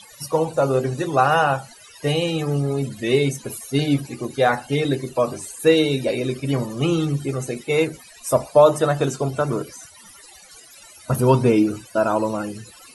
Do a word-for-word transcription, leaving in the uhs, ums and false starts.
os computadores de lá tem um I D específico, que é aquele que pode ser, e aí ele cria um link, não sei o que, só pode ser naqueles computadores. Mas eu odeio dar aula online.